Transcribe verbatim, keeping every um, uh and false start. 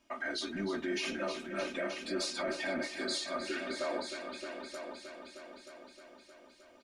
Has a new edition of Adeptus Titanicus under development.